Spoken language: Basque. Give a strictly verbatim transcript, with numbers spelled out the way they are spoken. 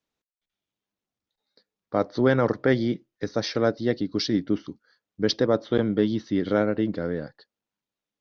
Batzuen aurpegi ez axolatiak ikusi dituzu, beste batzuen begi zirrararik gabeak.